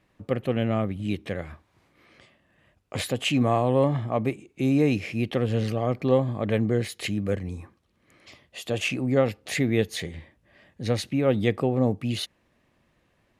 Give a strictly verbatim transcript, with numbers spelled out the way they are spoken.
proto nenávidí jitra. A stačí málo, aby i jejich jitro zezlátlo a den byl stříbrný. Stačí udělat tři věci. Zaspívat děkovnou píseň